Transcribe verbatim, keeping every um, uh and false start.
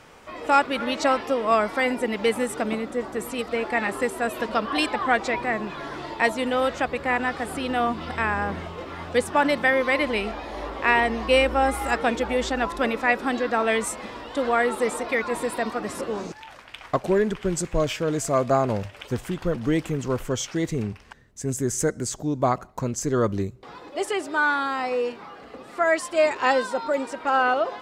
Thought we'd reach out to our friends in the business community to see if they can assist us to complete the project. And as you know, Tropicana Casino uh, responded very readily and gave us a contribution of twenty-five hundred dollars towards the security system for the school. According to Principal Shirley Saldano, the frequent break-ins were frustrating since they set the school back considerably. This is my first day as a principal.